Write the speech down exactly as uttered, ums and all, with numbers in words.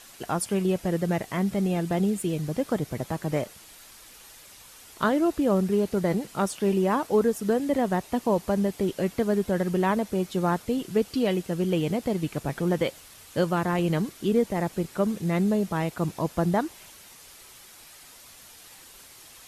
ஆஸ்திரேலிய பிரதமர் Anthony Albanese என்பது குறிப்பிடத்தக்கது. ஐரோப்பிய ஒன்றியத்துடன் ஆஸ்திரேலியா ஒரு சுதந்திர வர்த்தக ஒப்பந்தத்தை எட்டுவது தொடர்பிலான பேச்சுவார்த்தை வெற்றியளிக்கவில்லை என தெரிவிக்கப்பட்டுள்ளது. எவ்வாறாயினும் இரு தரப்பிற்கும் நன்மை பயக்கும் ஒப்பந்தம்